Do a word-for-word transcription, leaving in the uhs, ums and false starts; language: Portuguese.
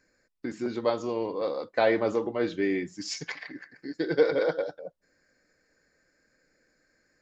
Preciso de mais um, uh, cair mais algumas vezes.